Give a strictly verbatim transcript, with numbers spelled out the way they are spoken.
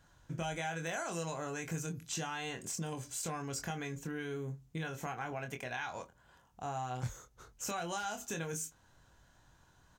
bug out of there a little early because a giant snowstorm was coming through, you know, the front. I wanted to get out. Uh, so I left, and it was